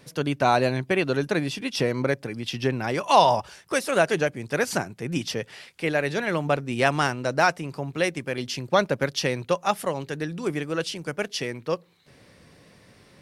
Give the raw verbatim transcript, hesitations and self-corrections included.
Resto d'Italia nel periodo del tredici dicembre tredici gennaio. Oh, questo dato è già più interessante. Dice che la regione Lombardia manda dati incompleti per il cinquanta per cento a fronte del due virgola cinque per cento